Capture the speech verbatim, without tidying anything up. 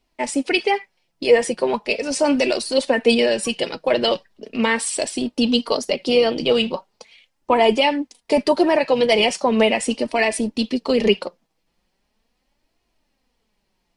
así frita. Y es así como que esos son de los dos platillos así que me acuerdo más así típicos de aquí de donde yo vivo. Por allá, ¿qué tú qué me recomendarías comer así que fuera así típico y rico?